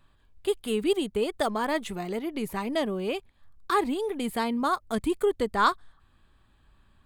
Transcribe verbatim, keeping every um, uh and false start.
કે કેવી રીતે તમારા જ્વેલરી ડિઝાઈનરોએ આ રીંગ ડિઝાઈનમાં અધિકૃતતા